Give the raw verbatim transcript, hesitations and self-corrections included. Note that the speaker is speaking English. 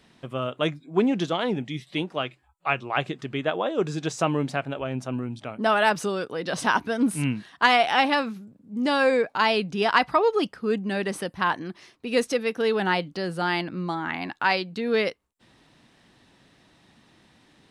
ever, like when you're designing them, do you think like, I'd like it to be that way, or does it just some rooms happen that way and some rooms don't? No, it absolutely just happens. Mm. I, I have no idea. I probably could notice a pattern because typically when I design mine, I do it